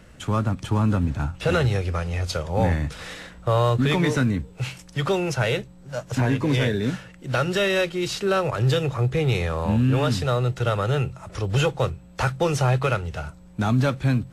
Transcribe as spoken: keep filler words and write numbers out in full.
좋아한다, 좋아한답니다. 편한 네. 이야기 많이 하죠. 네. 어, 육공일사님. 육공사일? 육공사일님. 예. 남자 이야기 신랑 완전 광팬이에요. 음. 용화 씨 나오는 드라마는 앞으로 무조건 닭본사 할 거랍니다. 남자 팬